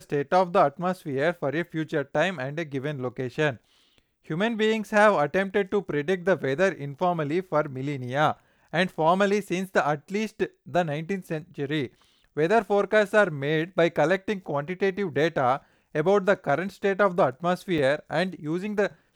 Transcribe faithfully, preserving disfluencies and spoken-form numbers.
state of the atmosphere for a future time and a given location. Human beings have attempted to predict the weather informally for millennia and formally since the, at least the nineteenth century. Weather forecasts are made by collecting quantitative data about the current state of the atmosphere and using the